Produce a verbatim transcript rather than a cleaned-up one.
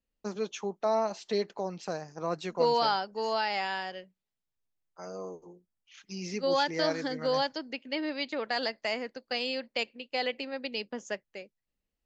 सबसे छोटा स्टेट कौन सा है, राज्य कौन सा गोवा, है? गोवा यार। इजी गोवा पूछ लिया तो यार ये तो मैंने। गोवा तो दिखने में भी छोटा लगता है, तो कहीं टेक्निकलिटी में भी नहीं फंस सकते।